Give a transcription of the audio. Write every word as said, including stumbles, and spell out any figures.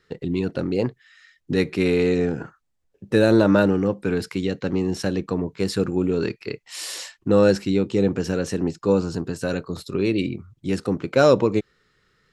el mío también, de que te dan la mano, ¿no? Pero es que ya también sale como que ese orgullo de que no, es que yo quiero empezar a hacer mis cosas, empezar a construir y, y es complicado porque